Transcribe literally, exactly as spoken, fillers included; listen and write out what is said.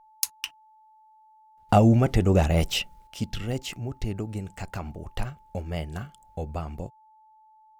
Auma tedo ga rech. Kit rech motedo gin kaka mbuta, omena, obambo